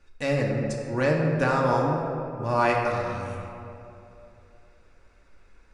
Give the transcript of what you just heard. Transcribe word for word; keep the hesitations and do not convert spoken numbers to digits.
and ran down my eye.